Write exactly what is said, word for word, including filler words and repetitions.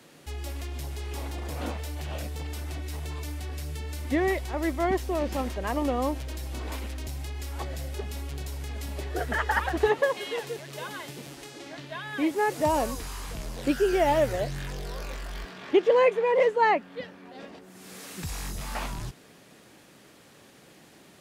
Do a reversal or something, I don't know. You're done. You're done. He's not done. He can get out of it. Get your legs around his leg!